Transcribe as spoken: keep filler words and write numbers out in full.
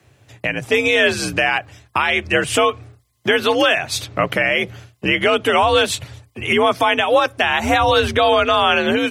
And the thing is, is that I there's so there's a list, okay? You go through all this. You want to find out what the hell is going on and who's